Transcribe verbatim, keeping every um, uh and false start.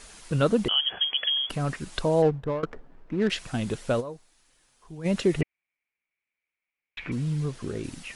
Another day encountered a tall, dark, fierce kind of fellow, who answered his scream of rage.